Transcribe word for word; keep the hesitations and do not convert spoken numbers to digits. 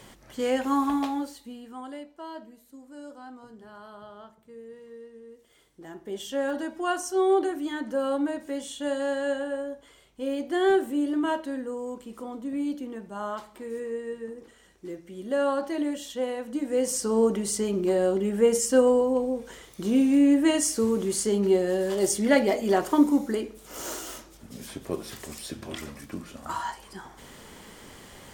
Pierrant, suivant les pas du souverain monarque, d'un pêcheur de poissons devient d'homme pêcheur, et d'un vil matelot qui conduit une barque, le pilote est le chef du vaisseau du Seigneur, du vaisseau, du vaisseau du Seigneur. Et celui-là, il a, il a trente couplets. C'est pas, c'est pas, c'est pas jeune du tout, ça. Ah, dis donc.